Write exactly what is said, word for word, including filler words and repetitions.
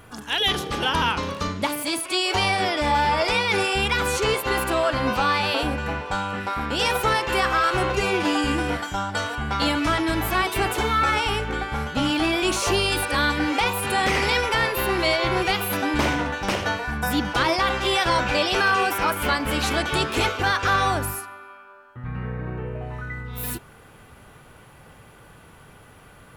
Alles klar. Das ist die wilde Lilly, das Schießpistolenweib. Ihr folgt der arme Billy, ihr Mann und Zeit vertreibt. Die Lilly schießt am besten im ganzen wilden Westen. Sie ballert ihrer Billy-Maus aus zwanzig Schritt die Kippe aus.